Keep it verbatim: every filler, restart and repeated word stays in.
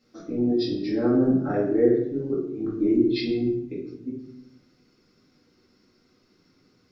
English and German I value engaging activities